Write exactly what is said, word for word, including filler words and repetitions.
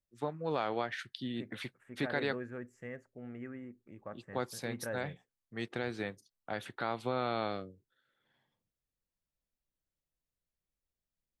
Vamos lá, eu acho que Fica, fi- ficaria ficaria dois mil e oitocentos com mil e e quatrocentos, né? quatrocentos, né? mil e trezentos. mil e trezentos. Aí ficava